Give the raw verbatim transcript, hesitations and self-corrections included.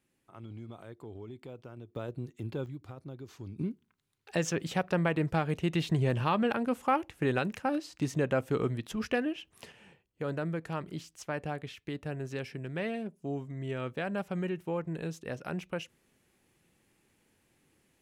Anonyme Alkoholiker deine beiden Interviewpartner gefunden? Also ich habe dann bei den Paritätischen hier in Hameln angefragt, für den Landkreis. Die sind ja dafür irgendwie zuständig. Ja, und dann bekam ich zwei Tage später eine sehr schöne Mail, wo mir Werner vermittelt worden ist. Er ist Ansprechpartner.